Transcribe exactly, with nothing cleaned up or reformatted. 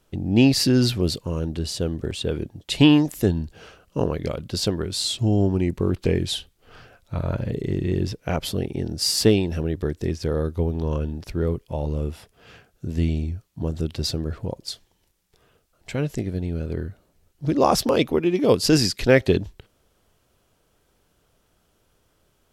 niece's was on December seventeenth, and oh my God, December has so many birthdays. Uh, it is absolutely insane how many birthdays there are going on throughout all of the month of December. Who else? I'm trying to think of any other. We lost Mike. Where did he go? It says he's connected.